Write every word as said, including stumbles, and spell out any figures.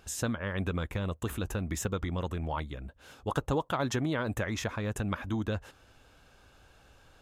السمع عندما كانت طفلة بسبب مرض معين، وقد توقع الجميع أن تعيش حياة محدودة